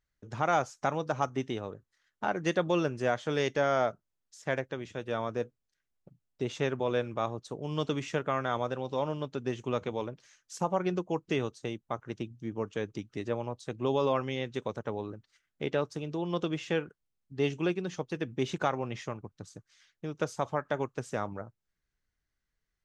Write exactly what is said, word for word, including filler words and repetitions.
ধারা আছে তার মধ্যে হাত দিতেই হবে। আর যেটা বললেন যে আসলে এটা স্যাড একটা বিষয় যে আমাদের দেশের বলেন বা হচ্ছে উন্নত বিশ্বের কারণে আমাদের মতো অনুন্নত দেশগুলোকে বলেন সাফার কিন্তু করতেই হচ্ছে এই প্রাকৃতিক বিপর্যয়ের দিক দিয়ে। যেমন হচ্ছে গ্লোবাল ওয়ার্মিং এর যে কথাটা বললেন, এটা হচ্ছে কিন্তু উন্নত বিশ্বের দেশগুলোই কিন্তু সবচেয়ে বেশি কার্বন নিঃসরণ করতেছে, কিন্তু তার সাফারটা করতেছে আমরা।